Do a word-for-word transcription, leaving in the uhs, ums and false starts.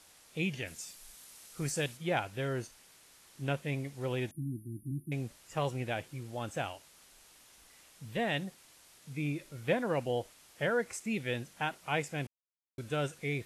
agents who said, yeah, there's nothing related to me. Nothing tells me that he wants out. Then the venerable Eric Stevens at Iceman does a